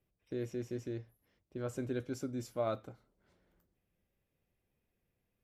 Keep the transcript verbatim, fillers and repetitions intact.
Sì, sì, sì, sì, ti fa sentire più soddisfatta.